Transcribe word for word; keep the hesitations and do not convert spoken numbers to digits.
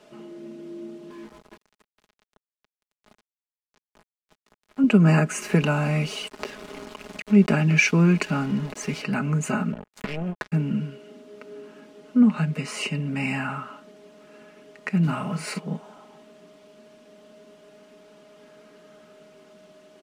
Und du merkst vielleicht, wie deine Schultern sich langsam senken. Noch ein bisschen mehr. Genauso.